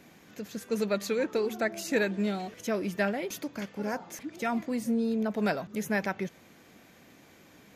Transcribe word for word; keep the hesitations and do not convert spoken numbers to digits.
to wszystko zobaczyły, to już tak średnio chciał iść dalej. Sztuka akurat. Chciałam pójść z nim na pomelo. Jest na etapie